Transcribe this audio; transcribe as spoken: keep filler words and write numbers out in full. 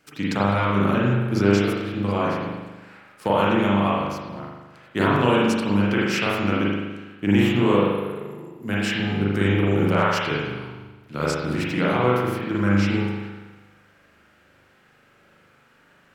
die Teilhabe in allen gesellschaftlichen Bereichen, vor allen Dingen am Arbeitsmarkt. Wir haben neue Instrumente geschaffen, damit wir nicht nur Menschen mit Behinderung in Werkstätten leisten wichtige Arbeit für viele Menschen,